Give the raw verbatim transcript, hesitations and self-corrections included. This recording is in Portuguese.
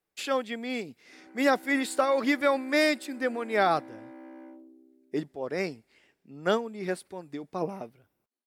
chão de mim, minha filha está horrivelmente endemoniada. Ele, porém, não lhe respondeu palavra.